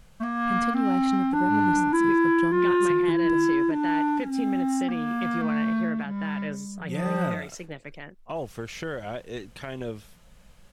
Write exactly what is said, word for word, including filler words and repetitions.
Continuation of the reminiscences of John got my head into, but that fifteen minute city, if you want to hear about that, is I yeah. think very significant. Oh, for sure. I, it kind of